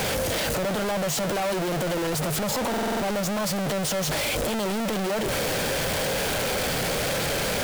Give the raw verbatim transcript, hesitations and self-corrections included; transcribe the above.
Por otro lado, sopla hoy viento del oeste flojo con ramos más intensos en el interior.